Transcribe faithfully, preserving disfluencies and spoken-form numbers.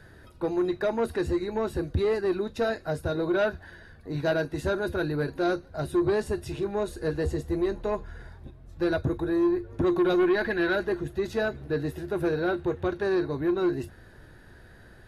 Comunicamos que seguimos en pie de lucha hasta lograr y garantizar nuestra libertad. A su vez, exigimos el desistimiento de la Procuraduría General de Justicia del Distrito Federal por parte del gobierno del distrito.